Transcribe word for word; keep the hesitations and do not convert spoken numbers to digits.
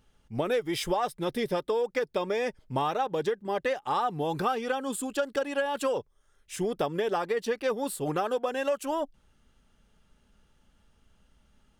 મને વિશ્વાસ નથી થતો કે તમે મારા બજેટ માટે આ મોંઘા હીરાનું સૂચન કરી રહ્યા છો! શું તમને લાગે છે કે હું સોનાનો બનેલો છું?